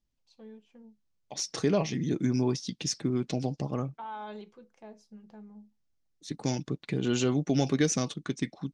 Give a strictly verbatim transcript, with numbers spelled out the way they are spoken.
sur YouTube. Oh, c'est très large, les vidéos humoristiques. Qu'est-ce que t'entends par là? Ah, les podcasts notamment. C'est quoi un podcast? J'avoue, pour moi, un podcast, c'est un truc que t'écoutes